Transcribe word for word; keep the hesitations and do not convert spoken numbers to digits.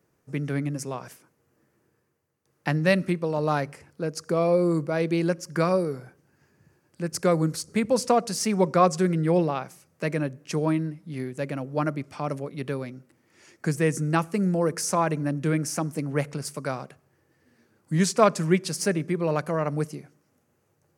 been doing in his life. And then people are like, let's go, baby, let's go. Let's go. When people start to see what God's doing in your life, they're going to join you. They're going to want to be part of what you're doing. Because there's nothing more exciting than doing something reckless for God. When you start to reach a city, people are like, all right, I'm with you.